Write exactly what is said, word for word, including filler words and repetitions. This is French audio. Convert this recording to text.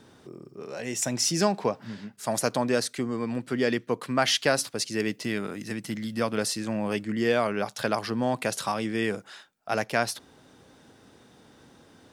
euh, allez, cinq six ans, quoi. Mm-hmm. Enfin, on s'attendait à ce que Montpellier, à l'époque, mâche Castres, parce qu'ils avaient été, euh, ils avaient été leaders de la saison régulière, très largement. Castres arrivait euh, à la Castres.